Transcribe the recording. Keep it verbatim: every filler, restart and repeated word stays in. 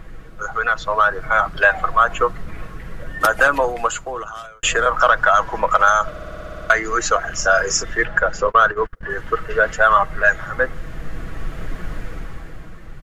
madaxweynaha Soomaaliya Maxamed Cabdullaahi Farmaajo maadaama uu mashquul ahaa shirar qaranka ah ku maqnaa ayuu isoo xilsaaray safiirka Soomaaliya ee Turkiga Jaamac Abdullaahi Maxamed